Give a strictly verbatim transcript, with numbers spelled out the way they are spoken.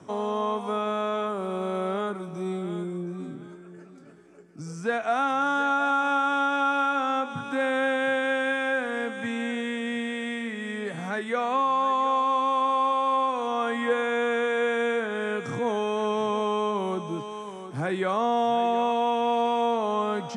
آوردی ز عبد بی حیای خود حیا